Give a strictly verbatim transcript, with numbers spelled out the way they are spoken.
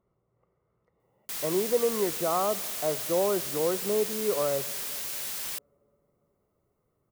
And even in your job, as dull as yours may be, or as